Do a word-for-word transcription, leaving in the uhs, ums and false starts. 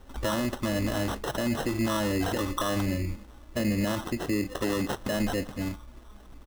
Darkman has extensive knowledge of gunmen and an aptitude for its transition.